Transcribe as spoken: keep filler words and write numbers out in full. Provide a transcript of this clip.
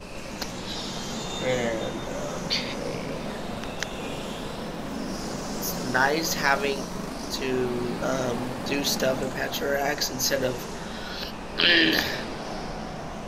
And okay, it's nice having to um, do stuff in Patrorax instead of